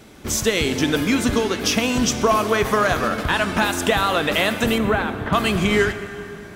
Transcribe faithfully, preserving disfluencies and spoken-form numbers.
Stage in the musical that changed Broadway forever. Adam Pascal and Anthony Rapp coming here